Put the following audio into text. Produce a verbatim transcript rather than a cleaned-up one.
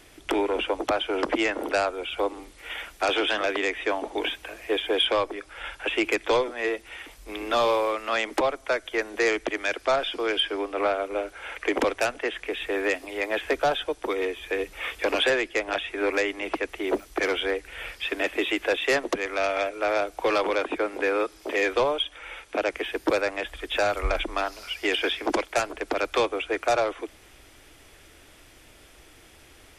duros, son pasos bien dados, son pasos en la dirección justa, eso es obvio. Así que tome, no, no importa quién dé el primer paso, el segundo, la, la, lo importante es que se den. Y en este caso, pues eh, yo no sé de quién ha sido la iniciativa, pero se, se necesita siempre la, la colaboración de, do, de dos para que se puedan estrechar las manos, y eso es importante para todos de cara al futuro.